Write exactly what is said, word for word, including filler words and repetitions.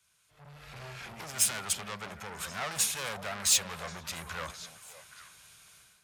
Izvrsno je da smo dobili polufinaliste, danas ćemo dobiti i preostale.